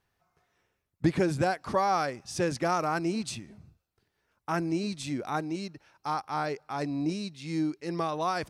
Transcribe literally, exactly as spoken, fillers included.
Because that cry says, God, I need you. I need you. I need, I, I, I need you in my life.